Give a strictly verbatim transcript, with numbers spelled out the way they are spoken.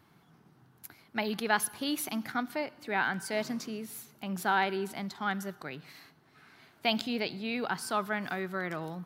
May you give us peace and comfort through our uncertainties, anxieties, and times of grief. Thank you that you are sovereign over it all.